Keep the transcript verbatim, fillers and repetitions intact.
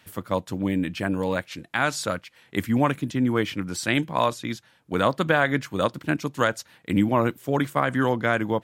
difficult to win a general election. As such, if you want a continuation of the same policies without the baggage, without the potential threats, and you want a forty-five-year-old guy to go up